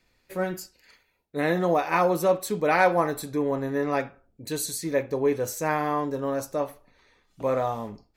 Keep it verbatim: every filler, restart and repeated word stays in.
difference. And I didn't know what I was up to, but I wanted to do one. And then like, just to see like the way the sound and all that stuff. But um,